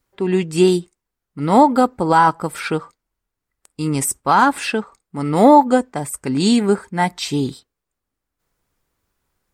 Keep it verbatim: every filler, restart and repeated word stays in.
у людей много плакавших и не спавших много тоскливых ночей.